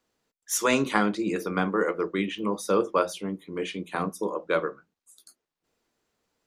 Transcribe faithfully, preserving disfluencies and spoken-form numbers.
Swain County is a member of the regional Southwestern Commission Council of Governments.